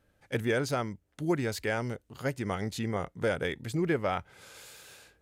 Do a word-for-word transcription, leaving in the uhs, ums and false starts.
at vi alle sammen bruger de her skærme rigtig mange timer hver dag. Hvis nu det var